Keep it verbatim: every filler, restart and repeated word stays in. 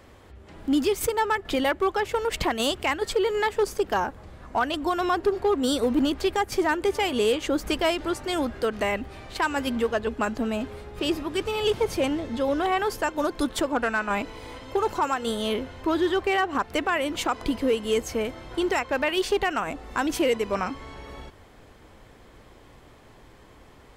নিজের সিনেমার ট্রেলার প্রকাশ অনুষ্ঠানে কেন ছিলেন না স্বস্তিকা? অনেক গণমাধ্যম কর্মী অভিনেত্রীর কাছে জানতে চাইলে স্বস্তিকা এই প্রশ্নের উত্তর দেন সামাজিক যোগাযোগ মাধ্যমে। ফেসবুকে তিনি লিখেছেন, যৌন হেনস্থা কোনো তুচ্ছ ঘটনা নয়, কোনো ক্ষমা নেই এর। প্রযোজকেরা ভাবতে পারেন সব ঠিক হয়ে গিয়েছে, কিন্তু একেবারেই সেটা নয়। আমি ছেড়ে দেব না।